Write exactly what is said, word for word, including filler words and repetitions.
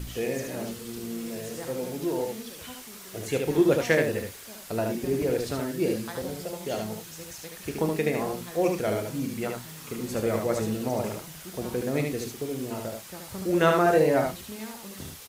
è stato potuto, si è potuto accedere alla libreria personale di Elton, sappiamo che conteneva, oltre alla Bibbia, che lui sapeva quasi in memoria, completamente sottolineata, una marea